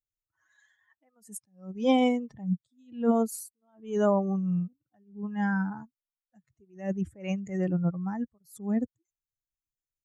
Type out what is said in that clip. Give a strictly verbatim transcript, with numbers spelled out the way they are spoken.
Hemos estado bien, tranquilos, no ha habido un, alguna actividad diferente de lo normal, por suerte.